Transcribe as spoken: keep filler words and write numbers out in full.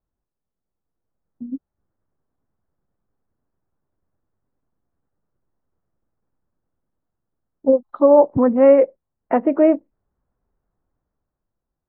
देखो, मुझे ऐसी कोई